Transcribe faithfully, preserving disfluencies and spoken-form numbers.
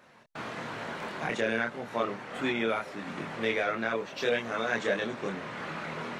عجله نکن خانم، توی یه وقت دیگه نگران نباش. چرا این همه عجله میکنی؟